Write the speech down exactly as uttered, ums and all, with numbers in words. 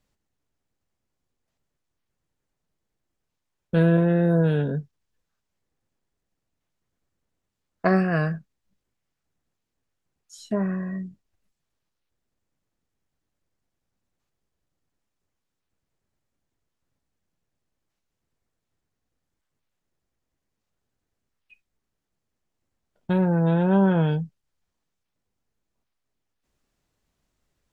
อืมอ่าใช่อืม